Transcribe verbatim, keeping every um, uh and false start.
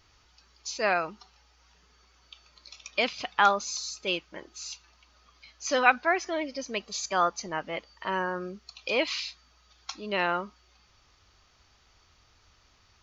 So, if-else statements. So I'm first going to just make the skeleton of it. Um, if, you know,